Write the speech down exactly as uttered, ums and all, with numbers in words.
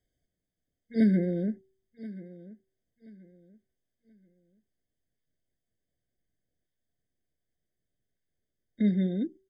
Uhum. Uhum. Uhum. Uhum. Uhum.